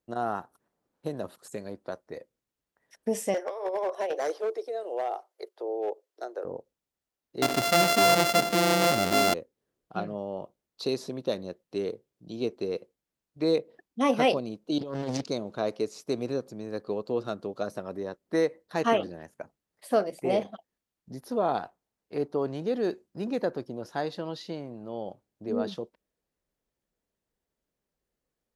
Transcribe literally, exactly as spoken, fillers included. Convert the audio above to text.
な変な伏線がいっぱいあって。伏線、うんうん、はい。代表的なのは、えっと、なんだろう。えっと、本当の撮影なので、あの、チェイスみたいにやって、逃げて、で、はいはい、過去に行っていろんな事件を解決して、めでたつめでたくお父さんとお母さんが出会って帰ってくるじゃないですか。はい、そうですね。で、実は、えっと、逃げる、逃げた時の最初のシーンのでは、うん、ショット